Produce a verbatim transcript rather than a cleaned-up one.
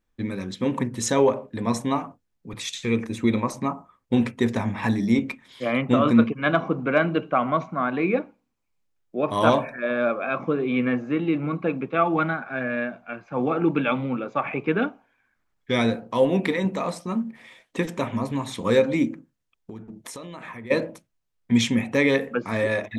الملابس. ممكن تسوق لمصنع وتشتغل تسويق لمصنع، ممكن تفتح محل ليك. يعني انت قصدك ممكن. ان انا اخد براند بتاع مصنع ليا وافتح، اه، آه، اخد ينزل لي المنتج بتاعه وانا آه، اسوق له بالعمولة، صح كده؟ فعلا. او ممكن انت اصلا تفتح مصنع صغير ليك وتصنع حاجات مش محتاجة بس آه،